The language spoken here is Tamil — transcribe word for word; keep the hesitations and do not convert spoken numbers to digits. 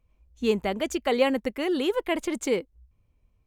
என் தங்கச்சி கல்யாணத்துக்கு லீவு கிடைச்சிடுச்சு.